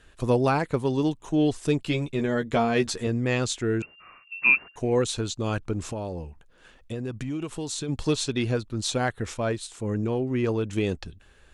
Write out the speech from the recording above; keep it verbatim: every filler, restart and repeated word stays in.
For the lack of a little cool thinking in our guides and masters, course has not been followed, and the beautiful simplicity has been sacrificed for no real advantage.